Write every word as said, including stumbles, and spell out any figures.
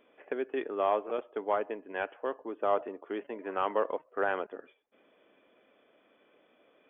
Activity allows us to widen the network without increasing the number of parameters.